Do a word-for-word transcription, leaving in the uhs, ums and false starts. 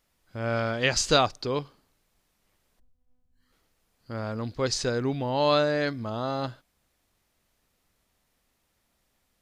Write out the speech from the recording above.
Eh, è astratto? Eh, non può essere rumore, ma...